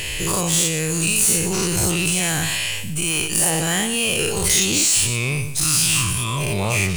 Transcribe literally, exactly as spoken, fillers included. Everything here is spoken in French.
Non, je, oui, c'est on vient des Allemagne et Autriche. Mmh.